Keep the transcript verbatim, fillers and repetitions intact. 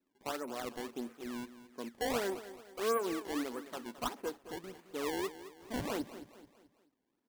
part of why they continue from pouring early in the recovery process, because he's so talented.